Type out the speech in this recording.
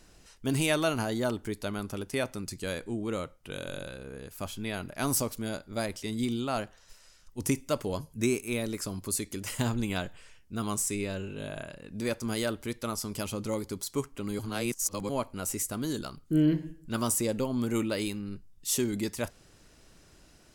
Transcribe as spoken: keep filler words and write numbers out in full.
Men hela den här hjälpryttarmentaliteten tycker jag är oerhört eh, fascinerande. En sak som jag verkligen gillar att titta på, det är liksom på cykeltävlingar när man ser, eh, du vet de här hjälpryttarna som kanske har dragit upp spurten och Johanna Eits har bort den här sista milen. Mm. När man ser dem rulla in tjugo trettio